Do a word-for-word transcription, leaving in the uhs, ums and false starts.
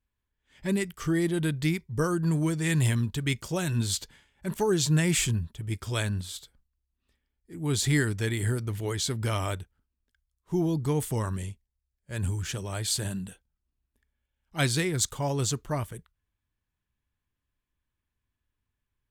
And it created a deep burden within him to be cleansed, and for his nation to be cleansed. It was here that he heard the voice of God, "Who will go for me, and who shall I send?" Isaiah's call as a prophet